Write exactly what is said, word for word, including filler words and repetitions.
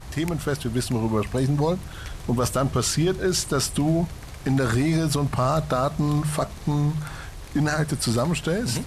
themenfest, wir wissen, worüber wir sprechen wollen. Und was dann passiert ist, dass du in der Regel so ein paar Daten, Fakten, Inhalte zusammenstellst. Mhm.